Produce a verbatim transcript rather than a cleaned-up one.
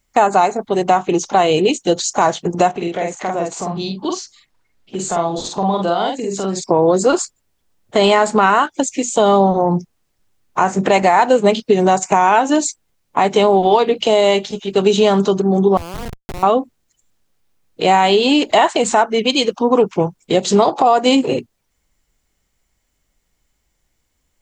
casais para poder dar filhos para eles, de outros casos, para dar filhos para esses casais que são ricos, que são os comandantes e suas esposas. Tem as marcas, que são as empregadas, né, que cuidam das casas. Aí tem o olho, que é que fica vigiando todo mundo lá e tal. E aí, é assim, sabe, dividido por grupo. E a pessoa não pode